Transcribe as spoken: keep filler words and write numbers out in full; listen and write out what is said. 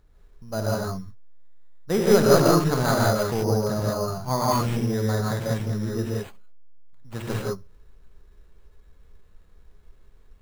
But um, they do another one coming out rather cool with uh, Arnold Junior, Mike Tyson, and just just a